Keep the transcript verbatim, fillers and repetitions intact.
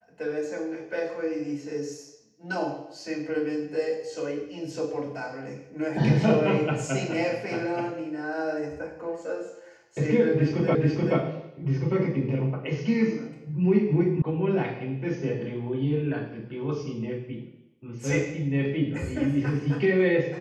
te ves en un espejo y dices, no, simplemente soy insoportable. No es que soy cinéfilo ni nada de estas cosas. Es que, disculpa, disculpa, disculpa que te interrumpa. Es que es muy, muy como la gente se atribuye el adjetivo cinéfilo. No soy sí. cinéfilo. Y dices, ¿y qué ves?